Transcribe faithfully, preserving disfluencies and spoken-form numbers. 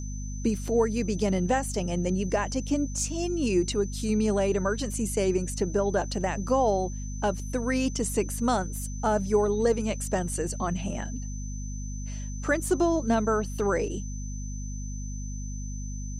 before you begin investing. And then you've got to continue to accumulate emergency savings to build up to that goal of three to six months of your living expenses on hand. Principle number three.